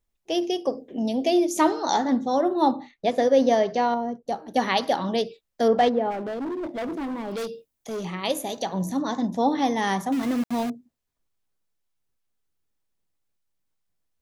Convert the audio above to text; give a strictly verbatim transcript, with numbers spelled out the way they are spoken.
cái cái cục những cái sống ở thành phố đúng không? Giả sử bây giờ cho cho cho Hải chọn đi, từ bây giờ đến đến sau này đi, thì Hải sẽ chọn sống ở thành phố hay là sống ở nông thôn?